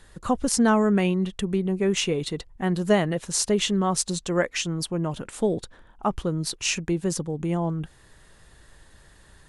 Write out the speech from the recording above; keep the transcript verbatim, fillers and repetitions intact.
The coppice now remained to be negotiated, and then, if the station-master's directions were not at fault, uplands should be visible beyond.